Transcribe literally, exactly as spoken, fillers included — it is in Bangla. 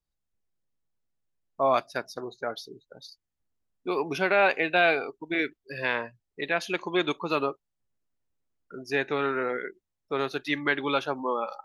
ও আচ্ছা আচ্ছা, বুঝতে পারছি বুঝতে পারছি। তো বিষয়টা এটা খুবই, হ্যাঁ, এটা আসলে খুবই দুঃখজনক যে তোর তোর হচ্ছে টিমমেট গুলা সব